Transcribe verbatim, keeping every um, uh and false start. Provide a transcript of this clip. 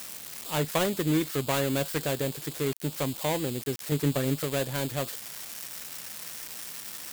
I find the need for biometric identification from palm images taken by infrared handheld